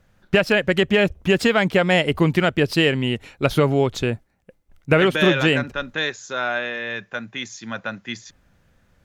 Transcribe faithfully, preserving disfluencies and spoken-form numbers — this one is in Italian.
Piace, perché pi- piaceva anche a me e continua a piacermi la sua voce. Davvero struggente. La cantantessa è tantissima, tantissima.